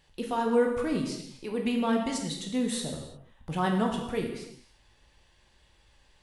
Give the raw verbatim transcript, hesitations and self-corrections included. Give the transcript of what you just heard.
If I were a priest, it would be my business to do so, but I'm not a priest.